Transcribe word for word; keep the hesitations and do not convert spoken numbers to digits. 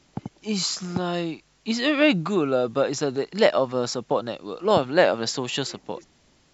it's like it's very very good lah but it's like the lack of a support network lot of lack of a social support